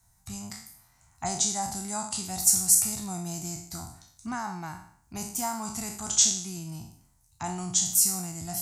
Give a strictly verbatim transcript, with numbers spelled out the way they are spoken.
Ping. Hai girato gli occhi verso lo schermo e mi hai detto: mamma, mettiamo i tre porcellini. Annunciazione della